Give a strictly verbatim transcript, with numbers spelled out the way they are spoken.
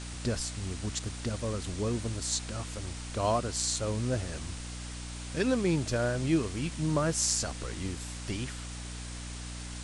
destiny of which the devil has woven the stuff and God has sewn the hem. In the meantime, you have eaten my supper, you thief.